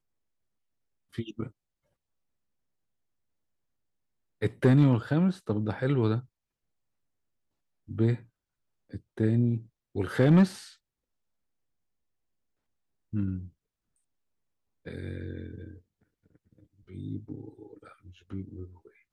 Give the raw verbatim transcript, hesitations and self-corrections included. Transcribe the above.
في بقى التاني والخامس. طب ده حلو ده. ب التاني والخامس. مم. آه بيبو، لا مش بيبو، بيبو.